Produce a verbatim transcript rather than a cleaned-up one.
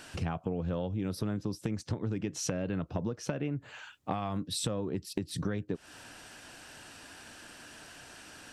Capitol Hill. You know, sometimes those things don't really get said in a public setting. Um, so it's it's great that